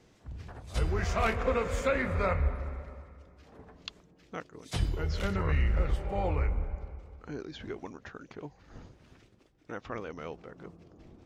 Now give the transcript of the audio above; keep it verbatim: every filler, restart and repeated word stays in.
I wish I could have saved them. Not going too well. An enemy has fallen. At least we got one return kill. And I finally have my ult back up.